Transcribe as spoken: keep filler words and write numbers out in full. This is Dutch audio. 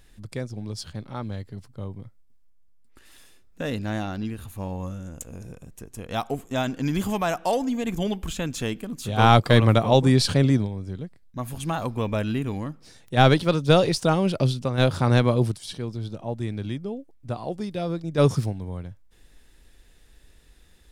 bekend omdat ze geen aanmerken verkopen. Nee, nou ja, in ieder geval... Uh, te, te, ja, of, ja, in ieder geval bij de Aldi weet ik het honderd procent zeker. Dat ja, oké, okay, maar de Aldi is geen Lidl natuurlijk. Maar volgens mij ook wel bij de Lidl, hoor. Ja, weet je wat het wel is trouwens? Als we het dan gaan hebben over het verschil tussen de Aldi en de Lidl. De Aldi, daar wil ik niet doodgevonden worden.